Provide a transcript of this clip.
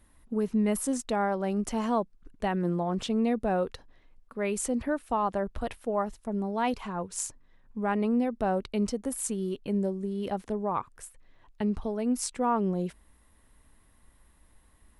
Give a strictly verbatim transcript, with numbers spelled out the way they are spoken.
With Missus Darling to help them in launching their boat, Grace and her father put forth from the lighthouse, running their boat into the sea in the lee of the rocks, and pulling strongly.